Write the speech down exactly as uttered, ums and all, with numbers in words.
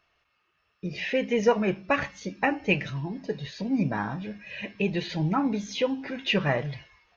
Il fait désormais partie intégrante de son image et de son ambition culturelle.